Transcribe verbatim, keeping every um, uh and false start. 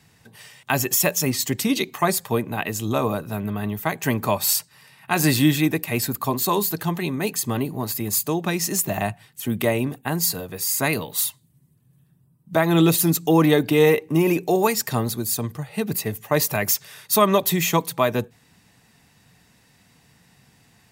as it sets a strategic price point that is lower than the manufacturing costs. As is usually the case with consoles, the company makes money once the install base is there through game and service sales. Bang and Olufsen's audio gear nearly always comes with some prohibitive price tags, so I'm not too shocked by the